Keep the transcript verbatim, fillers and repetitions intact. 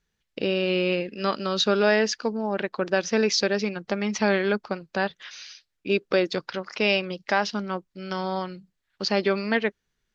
Eh, no, no solo es como recordarse la historia, sino también saberlo contar. Y pues yo creo que en mi caso no, no, o sea, yo me recuerdo